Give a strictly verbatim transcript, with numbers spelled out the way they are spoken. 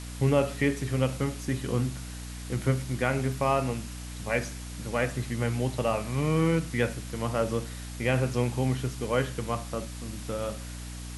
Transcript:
hundertvierzig, hundertfünfzig und im fünften Gang gefahren und du weißt, du weißt nicht, wie mein Motor da die ganze Zeit gemacht hat, also die ganze Zeit so ein komisches Geräusch gemacht hat und äh,